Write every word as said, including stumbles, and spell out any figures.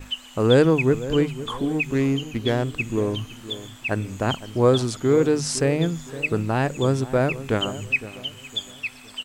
A little rippling cool breeze began to blow, and that was as good as saying the night was about done.